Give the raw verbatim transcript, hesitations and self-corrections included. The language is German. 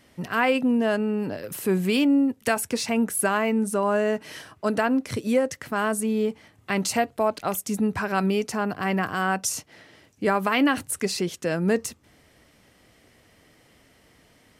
einen eigenen, für wen das Geschenk sein soll. Und dann kreiert quasi ein Chatbot aus diesen Parametern eine Art ja, Weihnachtsgeschichte mit